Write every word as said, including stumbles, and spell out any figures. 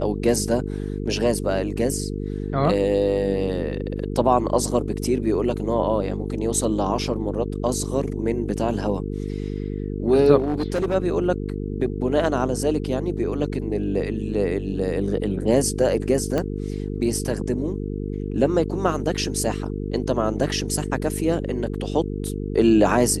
او الجاز ده، مش غاز بقى، الجاز. اه آه، طبعا اصغر بكتير، بيقول لك ان هو اه يعني ممكن يوصل لعشر مرات اصغر من بتاع الهواء. و- بالظبط. وبالتالي بقى بيقول لك بناء على ذلك، يعني بيقول لك ان ال ال ال ال- الغاز ده الجاز ده بيستخدموه لما يكون ما عندكش مساحة، انت ما عندكش مساحة كافية انك تحط العازل.